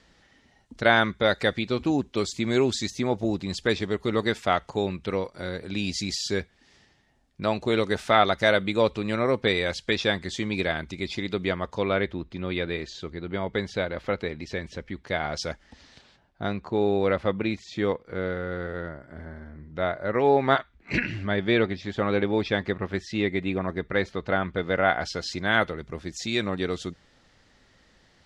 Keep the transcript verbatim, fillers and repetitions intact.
Trump ha capito tutto, stimo i russi, stimo Putin, specie per quello che fa contro eh, l'ISIS, non quello che fa la cara bigotta Unione Europea, specie anche sui migranti, che ci li dobbiamo accollare tutti noi adesso, che dobbiamo pensare a fratelli senza più casa. Ancora Fabrizio eh, da Roma, ma è vero che ci sono delle voci, anche profezie, che dicono che presto Trump verrà assassinato, le profezie non glielo so.